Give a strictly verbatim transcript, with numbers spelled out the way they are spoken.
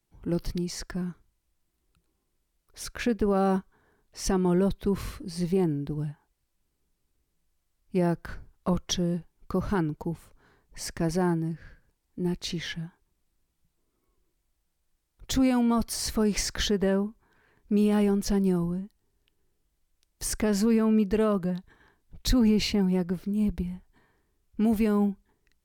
lotniska. Skrzydła samolotów zwiędłe, jak oczy kochanków skazanych na ciszę. Czuję moc swoich skrzydeł, mijając anioły. Wskazują mi drogę, czuję się jak w niebie. Mówią: